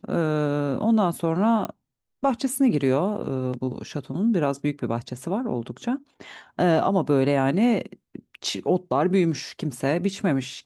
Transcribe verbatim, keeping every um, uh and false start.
Ee, Ondan sonra bahçesine giriyor e, bu şatonun. Biraz büyük bir bahçesi var oldukça. Ee, ama böyle yani çi- otlar büyümüş, kimse biçmemiş.